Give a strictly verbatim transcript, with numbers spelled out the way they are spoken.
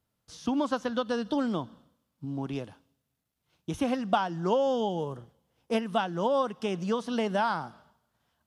sumo sacerdote de turno muriera. Y ese es el valor, el valor que Dios le da